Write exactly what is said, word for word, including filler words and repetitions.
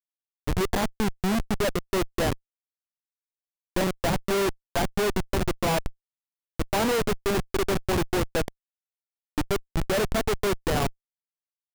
If you actually need to get the first down, then that's where, that's where you come to the problem. The final of the game should have been forty-four seconds. You get a couple first down,